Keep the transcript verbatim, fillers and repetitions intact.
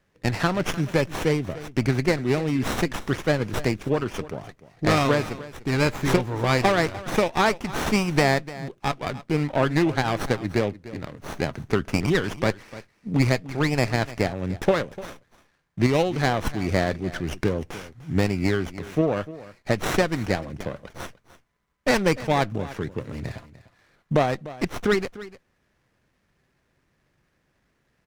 And how much does that save us? Because, again, we only use six percent of the state's water supply well, as residents. Yeah, that's the so, overriding. All right, so I could see that uh, in our new house that we built, you know, it's now been thirteen years, but we had three and a half gallon toilets. The old house we had, which was built many years before, had seven gallon toilets. And they clog more frequently now. But it's three to...